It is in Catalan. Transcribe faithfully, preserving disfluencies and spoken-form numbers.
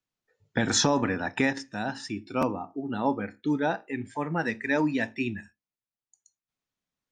Per sobre d'aquesta s'hi troba una obertura en forma de creu llatina.